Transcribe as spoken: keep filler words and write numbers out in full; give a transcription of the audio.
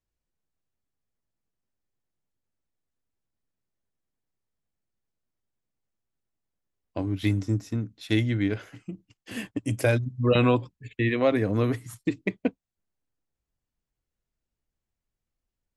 Abi Rintintin şey gibi ya. İtalyan Brandt şeyi var ya, ona benziyor.